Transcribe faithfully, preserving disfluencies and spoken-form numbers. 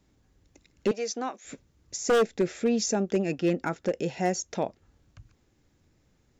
It is not f- safe to freeze something again after it has thawed.